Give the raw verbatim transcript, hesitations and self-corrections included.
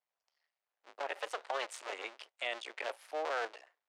But if it's a points league and you can afford